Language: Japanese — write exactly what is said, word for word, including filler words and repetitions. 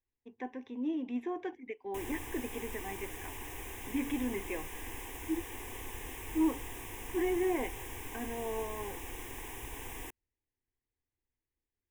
行った時に、リゾート地でこう安くできるじゃないですか。できるんですよ。うん、それで、あの